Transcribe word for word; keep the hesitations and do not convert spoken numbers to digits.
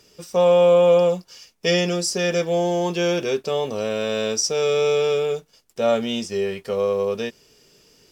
fort, et nous célébrons Dieu de tendresse, ta miséricorde.